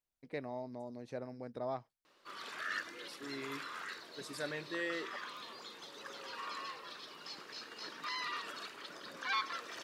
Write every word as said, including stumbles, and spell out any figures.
que no, no, no hicieron un buen trabajo. Sí, precisamente